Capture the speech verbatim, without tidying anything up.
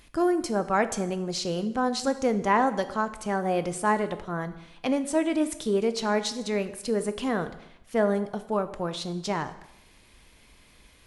Going to a bartending machine, von Schlichten dialed the cocktail they had decided upon and inserted his key to charge the drinks to his account, filling a four-portion jug.